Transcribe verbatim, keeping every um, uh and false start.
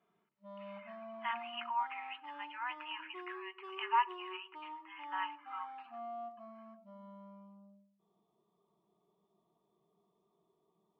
that he orders the majority of his crew to evacuate the lifeboat.